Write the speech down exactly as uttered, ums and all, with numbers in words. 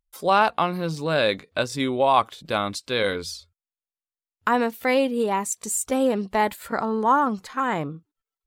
flat on his leg as he walked downstairs. I'm afraid he has to stay in bed for a long time.